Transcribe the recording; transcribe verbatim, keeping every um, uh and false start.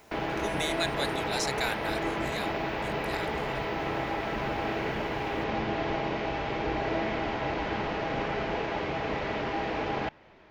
พรุ่งนี้มันวันหยุดราชการนะรู้หรือยังหยุดยาว